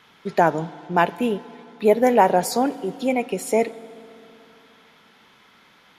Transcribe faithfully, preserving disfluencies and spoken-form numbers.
Resultado: Marty pierde la razón y tiene que ser